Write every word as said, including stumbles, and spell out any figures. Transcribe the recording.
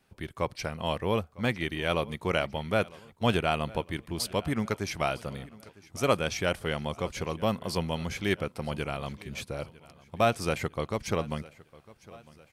papír kapcsán arról, megéri eladni korábban vett Magyar Állampapír Plusz papírunkat és váltani. Az eladási árfolyammal kapcsolatban azonban most lépett a Magyar Államkincstár. A változásokkal kapcsolatban